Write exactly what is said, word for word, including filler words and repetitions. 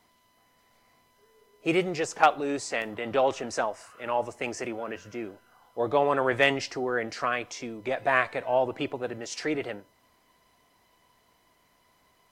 He didn't just cut loose and indulge himself in all the things that he wanted to do, or go on a revenge tour and try to get back at all the people that had mistreated him.